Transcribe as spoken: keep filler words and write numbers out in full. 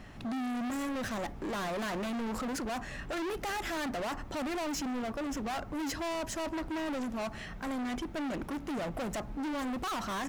ดีมากเลยค่ะหลายหลายเมนูคือรู้สึกว่าเออไม่กล้าทานแต่ว่าพอได้ลองชิมเราก็รู้สึกว่าอุ้ยชอบชอบมากๆโดยเฉพาะอะไรนะที่เป็นเหมือนก๋วยเตี๋ยวก๋วยจับยวนหรือเปล่าคะ